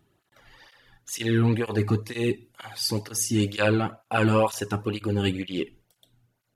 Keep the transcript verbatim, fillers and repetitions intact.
Si les longueurs des côtés sont aussi égales, alors c'est un polygone régulier.